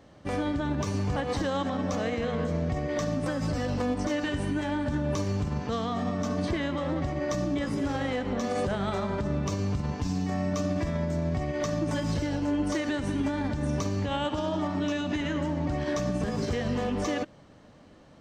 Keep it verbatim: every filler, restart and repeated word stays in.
Kaçamam hayal, зачем тебя знать, то, чего не знает он сам. Зачем тебе знать, кого он любил, зачем тебе